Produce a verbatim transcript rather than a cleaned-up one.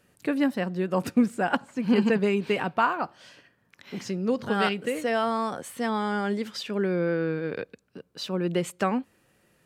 Que vient faire Dieu dans tout ça? C'est qu'il y a sa vérité à part? Donc c'est une autre ah, vérité? C'est un, c'est un livre sur le, sur le destin.